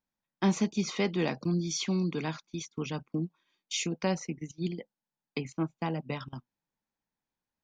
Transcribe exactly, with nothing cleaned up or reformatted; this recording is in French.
Insatisfait de la condition de l'artiste au Japon, Shiota s'exile et s'installe à Berlin.